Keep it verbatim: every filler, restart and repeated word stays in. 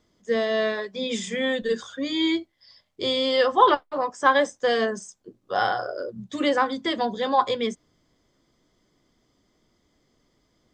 de, des jus de fruits. Et voilà, donc ça reste. euh, bah, tous les invités vont vraiment aimer